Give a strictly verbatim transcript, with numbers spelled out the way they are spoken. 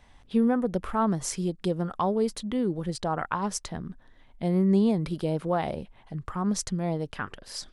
He remembered the promise he had given always to do what his daughter asked him, and in the end he gave way, and promised to marry the Countess.